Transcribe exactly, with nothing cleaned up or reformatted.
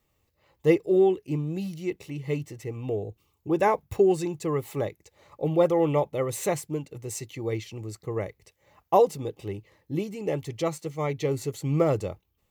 They all immediately hated him more, without pausing to reflect on whether or not their assessment of the situation was correct, ultimately leading them to justify Joseph's murder.